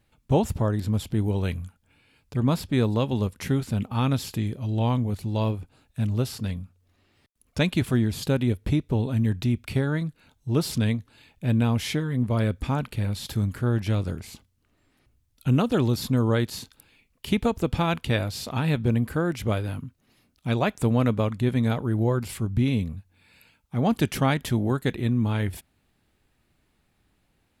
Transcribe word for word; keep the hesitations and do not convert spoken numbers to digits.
Both parties must be willing. There must be a level of truth and honesty along with love and listening. Thank you for your study of people and your deep caring, listening, and now sharing via podcast to encourage others. Another listener writes, "Keep up the podcasts. I have been encouraged by them. I like the one about giving out rewards for being. I want to try to work it in my